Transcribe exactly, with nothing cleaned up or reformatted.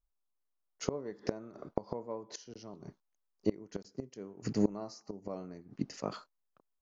"Człowiek ten pochował trzy żony i uczestniczył w dwunastu walnych bitwach."